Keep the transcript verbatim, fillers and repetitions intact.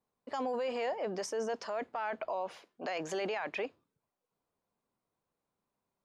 Come over here, if this is the third part of the axillary artery,